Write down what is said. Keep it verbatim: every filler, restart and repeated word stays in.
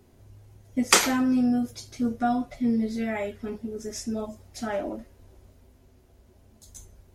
His family moved to Belton, Missouri when he was a small child.